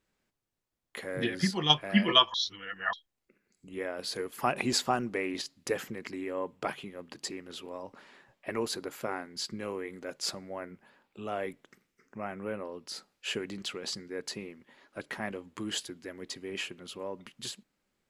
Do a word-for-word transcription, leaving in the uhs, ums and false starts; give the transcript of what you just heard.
Yeah, people love uh, people love Yeah, so fan, his fan base definitely are backing up the team as well, and also the fans knowing that someone like Ryan Reynolds showed interest in their team, that kind of boosted their motivation as well. Just